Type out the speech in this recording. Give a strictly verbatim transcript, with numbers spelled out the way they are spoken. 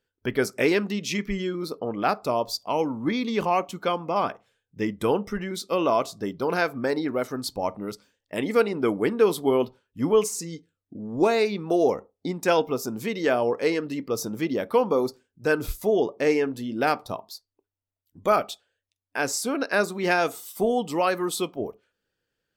Because A M D G P Us on laptops are really hard to come by. They don't produce a lot, they don't have many reference partners, and even in the Windows world, you will see way more Intel plus Nvidia or A M D plus Nvidia combos than full A M D laptops. But as soon as we have full driver support,